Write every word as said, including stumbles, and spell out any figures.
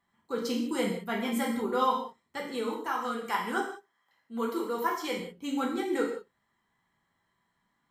của chính quyền và nhân dân thủ đô tất yếu cao hơn cả nước. Muốn thủ đô phát triển thì nguồn nhân lực